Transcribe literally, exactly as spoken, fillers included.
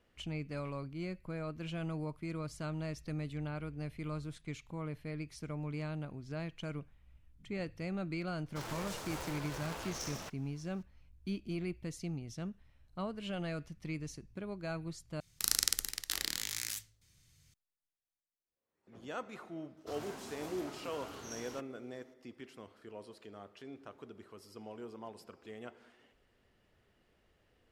ideologije koje je održano u okviru osamnaeste Međunarodne filozofske škole Felix Romulijana u Zaječaru, čija je tema bila antropološki i civilizacijski optimizam i ili pesimizam, a održana je od trideset prvog avgusta. Ja bih u ovu temu ušao na jedan netipično filozofski način, tako da bih vas zamolio za malo strpljenja.